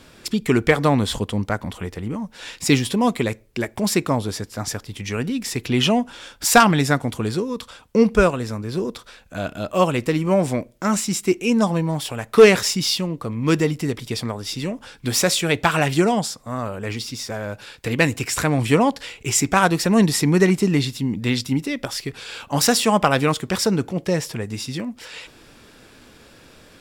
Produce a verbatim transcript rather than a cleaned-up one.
explique que le perdant ne se retourne pas contre les talibans, c'est justement que la, la conséquence de cette incertitude juridique, c'est que les gens s'arment les uns contre les autres, ont peur les uns des autres. Euh, or, les talibans vont insister énormément sur la coercition comme modalité d'application de leurs décisions, de s'assurer par la violence. Hein, la justice euh, talibane est extrêmement violente, et c'est paradoxalement une de ses modalités de, légitim- de légitimité, parce que en s'assurant par la violence que personne ne conteste la décision,